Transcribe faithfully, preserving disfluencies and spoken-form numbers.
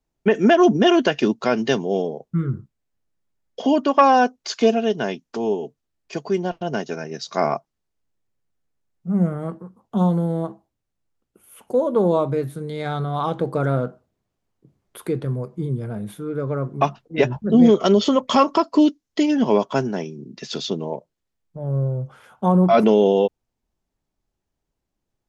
メ、メロ、メロだけ浮かんでも、うん。コードがつけられないと曲にならないじゃないですか。うん。あの、コードは別にあの後からつけてもいいんじゃないです。だから、あ、いや、うん、あの、その感覚っていうのがわかんないんですよ。その、うん、あの、あの、